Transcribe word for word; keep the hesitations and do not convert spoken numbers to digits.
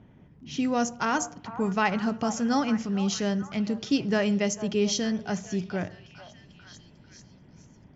She was asked to provide her personal information and to keep the investigation a secret.